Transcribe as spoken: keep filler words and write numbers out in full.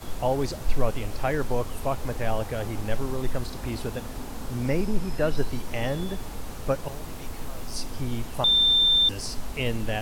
always throughout the entire book, fuck Metallica. He never really comes to peace with it. Maybe he does at the end, but only because he finds this in that